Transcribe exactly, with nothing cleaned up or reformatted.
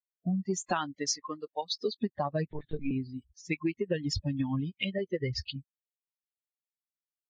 Un distante secondo posto spettava ai portoghesi, seguiti dagli spagnoli e dai tedeschi.